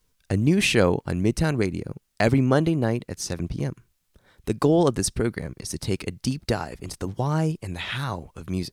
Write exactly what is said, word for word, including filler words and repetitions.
a new show on Midtown Radio every Monday night at seven p.m. The goal of this program is to take a deep dive into the why and the how of music.